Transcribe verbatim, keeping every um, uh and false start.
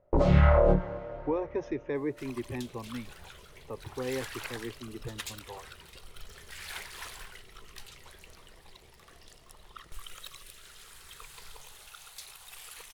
Work as if everything depends on me, but pray as if everything depends on God.